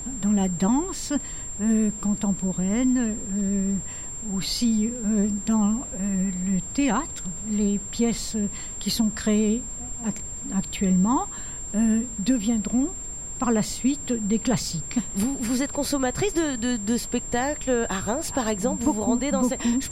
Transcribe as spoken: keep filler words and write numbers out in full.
Dans la danse euh, contemporaine, euh, aussi euh, dans euh, le théâtre, les pièces qui sont créées act- actuellement euh, deviendront par la suite des classiques. Vous, vous êtes consommatrice de, de, de spectacles à Reims, par exemple? Beaucoup, vous vous rendez dans beaucoup. Ces...